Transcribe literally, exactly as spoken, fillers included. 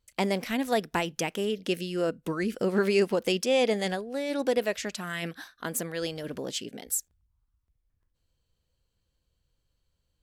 and then kind of like by decade, give you a brief overview of what they did and then a little bit of extra time on some really notable achievements.